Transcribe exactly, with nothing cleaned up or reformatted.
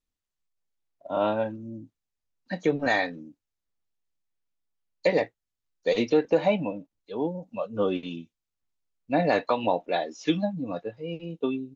Ờ, nói chung là đấy là vậy, tôi tôi thấy mọi kiểu mọi người nói là con một là sướng lắm, nhưng mà tôi thấy tôi